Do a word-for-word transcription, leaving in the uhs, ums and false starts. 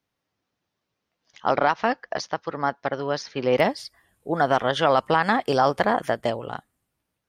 El ràfec està format per dues fileres, una de rajola plana i l'altra de teula.